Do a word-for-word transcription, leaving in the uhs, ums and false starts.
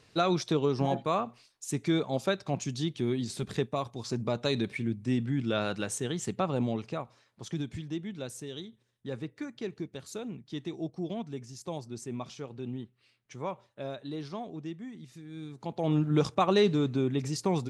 Là où je te rejoins Ouais. pas, c'est que en fait, quand tu dis qu'il se prépare pour cette bataille depuis le début de la, de la série, c'est pas vraiment le cas. Parce que depuis le début de la série, il y avait que quelques personnes qui étaient au courant de l'existence de ces marcheurs de nuit. Tu vois, Euh, les gens au début, ils f- quand on leur parlait de, de l'existence de